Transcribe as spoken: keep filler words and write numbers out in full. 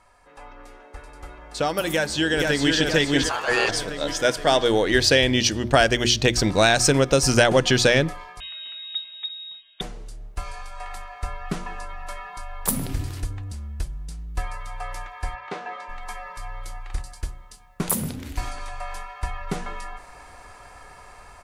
So I'm gonna guess you're gonna think we should take some glass with us. That's probably what you're saying. You should. We probably think we should take some glass in with us. Is that what you're saying?